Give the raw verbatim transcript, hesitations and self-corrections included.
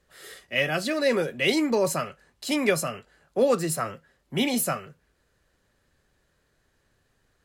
えー、ラジオネーム、レインボーさん、金魚さん、王子さん、ミミさん、